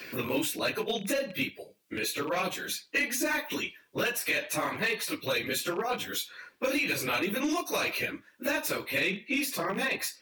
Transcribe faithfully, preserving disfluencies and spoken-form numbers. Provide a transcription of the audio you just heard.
The most likable dead people. Mister Rogers. Exactly. Let's get Tom Hanks to play Mister Rogers. But he does not even look like him. That's okay. He's Tom Hanks.